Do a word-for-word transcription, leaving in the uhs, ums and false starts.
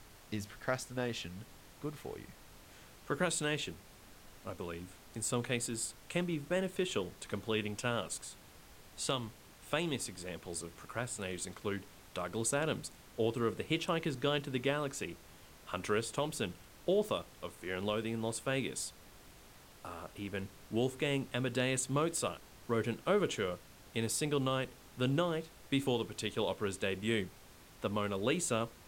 Is procrastination good for you? Procrastination, I believe, in some cases, can be beneficial to completing tasks. Some famous examples of procrastinators include Douglas Adams, author of The Hitchhiker's Guide to the Galaxy, Hunter S. Thompson, author of Fear and Loathing in Las Vegas. Uh, even Wolfgang Amadeus Mozart wrote an overture in a single night the night before the particular opera's debut. The Mona Lisa